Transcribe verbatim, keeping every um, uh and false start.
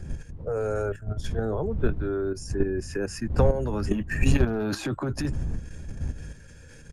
Heu, je me souviens vraiment de de c'est c'est assez tendre et puis, heu, ce côté